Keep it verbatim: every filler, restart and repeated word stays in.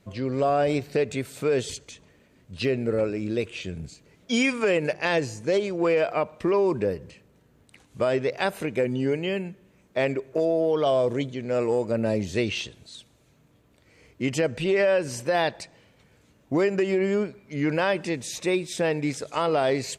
July thirty-first general elections, even as they were applauded by the African Union and all our regional organizations. It appears that when the United States and its allies